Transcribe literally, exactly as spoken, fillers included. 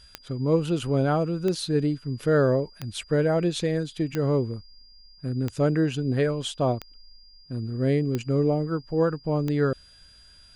So Moses went out of the city from Pharaoh and spread out his hands to Jehovah, and the thunders and hail stopped, and the rain was no longer poured upon the earth.